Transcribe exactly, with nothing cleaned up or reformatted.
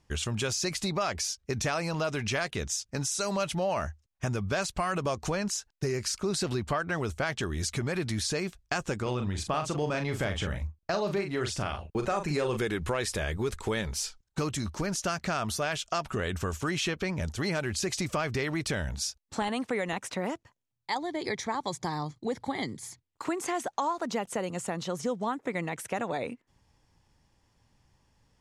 from just sixty bucks, Italian leather jackets, and so much more. And the best part about Quince, they exclusively partner with factories committed to safe, ethical, and responsible manufacturing. Elevate your style without the elevated price tag with Quince. Go to quince.com slash upgrade for free shipping and three sixty-five day returns. Planning for your next trip? Elevate your travel style with Quince. Quince has all the jet-setting essentials you'll want for your next getaway.